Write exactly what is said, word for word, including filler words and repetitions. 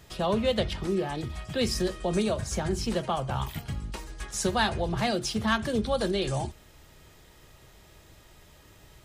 条约的成员。对此，我们有详细的报道。此外，我们还有其他更多的内容。